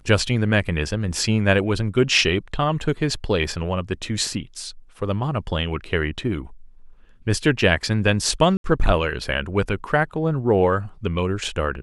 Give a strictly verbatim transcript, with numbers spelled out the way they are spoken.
Adjusting the mechanism and seeing that it was in good shape, Tom took his place in one of the two seats, for the monoplane would carry two. Mister Jackson then spun the propellers, and with a crackle and roar, the motor started.